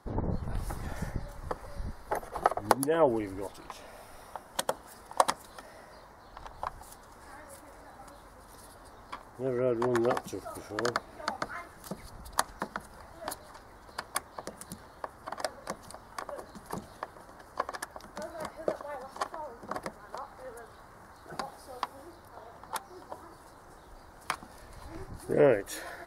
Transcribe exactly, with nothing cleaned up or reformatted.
Now we've got it. Never had one that tough before. Right.